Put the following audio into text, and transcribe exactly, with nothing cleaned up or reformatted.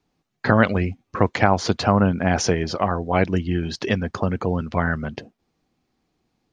Currently, procalcitonin assays are widely used in the clinical environment.